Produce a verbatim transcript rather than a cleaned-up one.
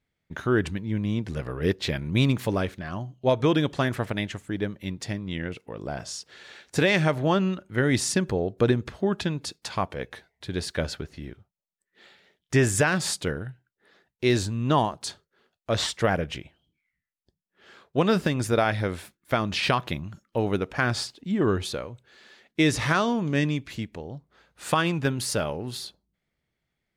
encouragement you need to live a rich and meaningful life now while building a plan for financial freedom in ten years or less. Today, I have one very simple but important topic to discuss with you. Disaster is not a strategy. One of the things that I have found shocking over the past year or so is how many people find themselves